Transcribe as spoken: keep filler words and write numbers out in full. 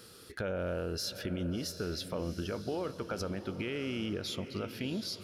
feministas falando de aborto, casamento gay e assuntos afins.